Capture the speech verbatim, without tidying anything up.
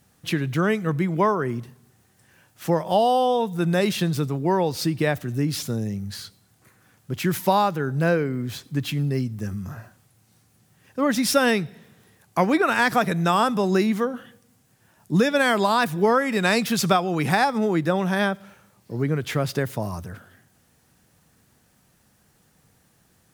you to drink nor be worried, for all the nations of the world seek after these things, but your Father knows that you need them. In other words, he's saying, are we going to act like a non-believer, living our life worried and anxious about what we have and what we don't have, or are we going to trust our Father?